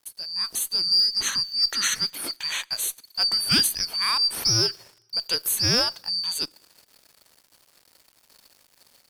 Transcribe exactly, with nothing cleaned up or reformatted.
Der nächste logische gute Schritt für dich ist, wenn du willst den Rahmen füllen, mit der Zähne in diese